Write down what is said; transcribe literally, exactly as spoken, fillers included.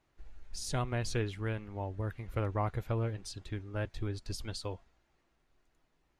Some essays written while working for the Rockefeller Institute led to his dismissal.